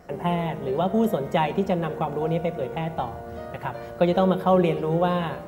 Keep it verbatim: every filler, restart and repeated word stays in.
การแพทย์หรือว่าผู้สนใจที่จะนำความรู้นี้ไปเผยแพร่ต่อนะครับก็จะต้องมาเข้าเรียนรู้ว่า